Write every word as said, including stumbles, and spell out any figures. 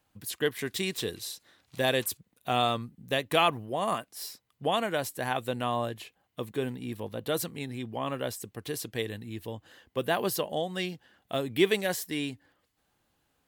Scripture teaches that it's um, that God wants wanted us to have the knowledge of good and evil. That doesn't mean he wanted us to participate in evil, but that was the only uh, giving us the